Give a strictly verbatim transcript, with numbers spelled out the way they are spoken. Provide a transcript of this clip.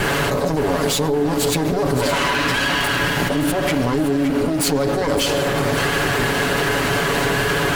otherwise. So let's take a look at that. Unfortunately, we read like this.